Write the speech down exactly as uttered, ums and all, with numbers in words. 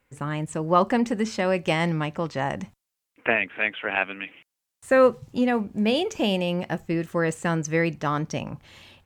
design. So welcome to the show again, Michael Judd. Thanks. Thanks for having me. So, you know, maintaining a food forest sounds very daunting.